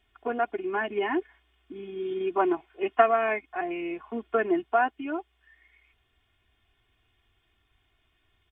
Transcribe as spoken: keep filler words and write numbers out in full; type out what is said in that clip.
escuela primaria y bueno, estaba eh, justo en el patio.